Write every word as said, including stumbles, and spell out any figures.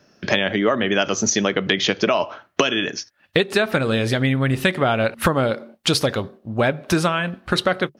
depending on who you are, maybe that doesn't seem like a big shift at all, but it is. It definitely is. I mean, when you think about it from a just like a web design perspective,